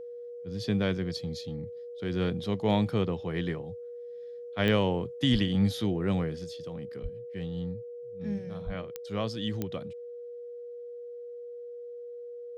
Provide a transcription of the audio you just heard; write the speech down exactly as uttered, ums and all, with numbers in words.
可是现在这个情形，随着你说观光客的回流，还有地理因素，我认为也是其中一个原因。嗯，嗯那还有主要是医护短缺。